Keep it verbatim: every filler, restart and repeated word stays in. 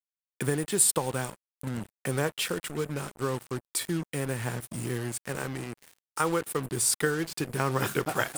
And then it just stalled out. Mm. And that church would not grow for two and a half years. And I mean, I went from discouraged to downright depressed.